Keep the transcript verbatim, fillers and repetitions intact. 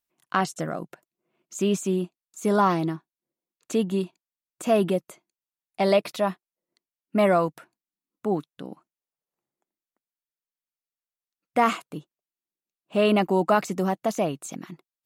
Asterope, Cece, Celaena, Tiggy, Taget, Electra, Merope, puuttuu. Tähti, heinäkuu kaksituhattaseitsemän.